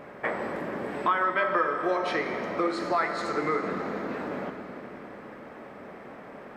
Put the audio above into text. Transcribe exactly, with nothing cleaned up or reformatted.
I remember watching those flights to the moon.